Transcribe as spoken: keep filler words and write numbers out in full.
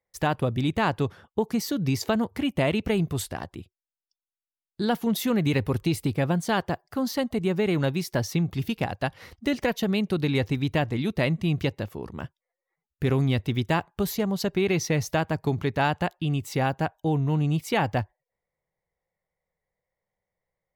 stato abilitato o che soddisfano criteri preimpostati. La funzione di reportistica avanzata consente di avere una vista semplificata del tracciamento delle attività degli utenti in piattaforma. Per ogni attività possiamo sapere se è stata completata, iniziata o non iniziata.